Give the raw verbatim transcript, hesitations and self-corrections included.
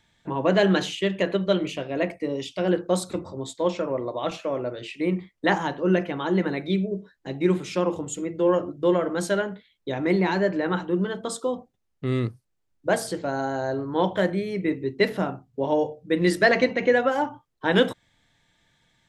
ما هو بدل ما الشركة تفضل مشغلاك تشتغل التاسك ب خمستاشر ولا ب عشرة ولا ب عشرين، لا هتقول لك يا معلم انا اجيبه اديله في الشهر خمسمية دولار دولار مثلا، يعمل لي عدد لا محدود من التاسكات. امم. بس فالمواقع دي ب- بتفهم، وهو بالنسبة لك انت كده بقى هندخل